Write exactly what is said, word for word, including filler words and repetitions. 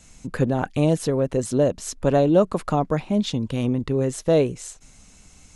could not answer with his lips, but a look of comprehension came into his face.